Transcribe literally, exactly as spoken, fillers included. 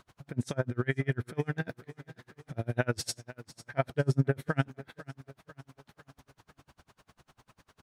up inside the radiator filler neck. Uh, it has, it has half a dozen different, different, different